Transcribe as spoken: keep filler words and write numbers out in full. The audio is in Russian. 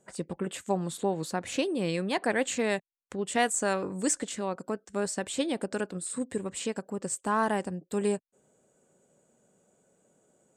типа, ключевому слову сообщения, и у меня, короче, получается, выскочило какое-то твое сообщение, которое там супер вообще какое-то старое, там то ли